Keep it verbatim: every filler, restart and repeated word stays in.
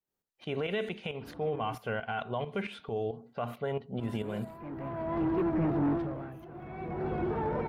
He later became schoolmaster at Longbush School, Southland, New Zealand.